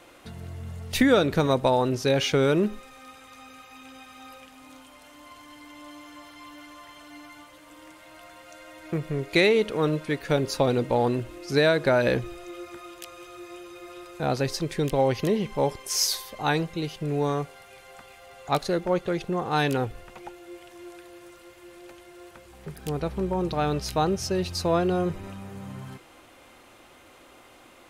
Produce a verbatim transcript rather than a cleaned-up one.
Türen können wir bauen, sehr schön. Ein Gate und wir können Zäune bauen. Sehr geil. Ja, sechzehn Türen brauche ich nicht. Ich brauche eigentlich nur... Aktuell brauche ich, glaube ich, nur eine. Können wir davon bauen? dreiundzwanzig Zäune.